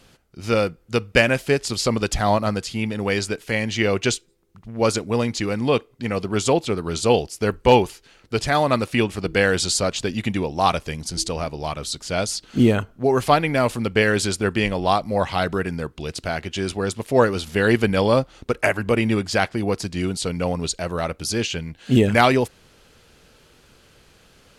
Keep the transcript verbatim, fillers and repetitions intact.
the the benefits of some of the talent on the team in ways that Fangio just wasn't willing to. And look, you know, the results are the results. They're both, the talent on the field for the Bears is such that you can do a lot of things and still have a lot of success. Yeah. What we're finding now from the Bears is they're being a lot more hybrid in their blitz packages, whereas before it was very vanilla, but everybody knew exactly what to do, and so no one was ever out of position. Yeah. Now you'll